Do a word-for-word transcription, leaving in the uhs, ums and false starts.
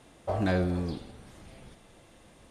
នៅ